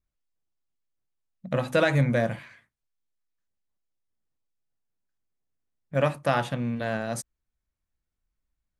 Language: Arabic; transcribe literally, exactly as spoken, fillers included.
رحت لك امبارح. رحت عشان